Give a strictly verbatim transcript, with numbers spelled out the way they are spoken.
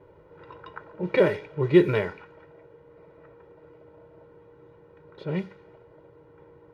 Okay, we're getting there. See?